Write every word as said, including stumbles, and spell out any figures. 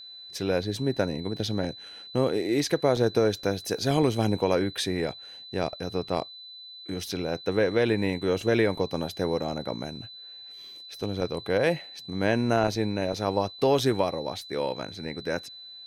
Silleen siis mitä niinku, mitä se meidän? No iskä pääsee töistä ja se, se haluaisi vähän niinku olla yksin ja, ja, ja tota, just silleen, että veli niinku, jos veli on kotona, sitten ei voida ainakaan mennä. Sitten oli se, että okei, sitten me mennään sinne ja se avaa tosi varovasti oven. Se niinku, tiedät,